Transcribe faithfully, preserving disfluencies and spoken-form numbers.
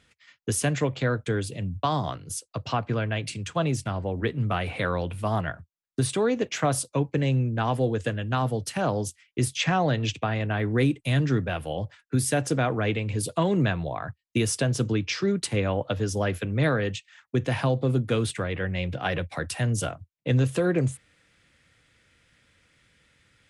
the central characters in Bonds, a popular nineteen twenties novel written by Harold Vonner. The story that Trust's opening novel within a novel tells is challenged by an irate Andrew Bevel, who sets about writing his own memoir, the ostensibly true tale of his life and marriage, with the help of a ghostwriter named Ida Partenza. In the third and